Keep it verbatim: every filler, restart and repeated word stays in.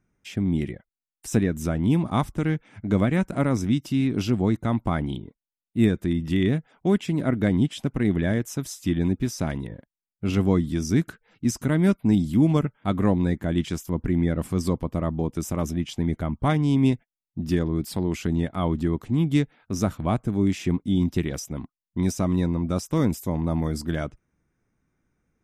мире. Вслед за ним авторы говорят о развитии живой компании. И эта идея очень органично проявляется в стиле написания. Живой язык, искрометный юмор, огромное количество примеров из опыта работы с различными компаниями делают слушание аудиокниги захватывающим и интересным. Несомненным достоинством, на мой взгляд,